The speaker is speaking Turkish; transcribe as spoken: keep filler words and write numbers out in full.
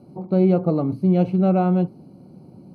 Noktayı yakalamışsın. Yaşına rağmen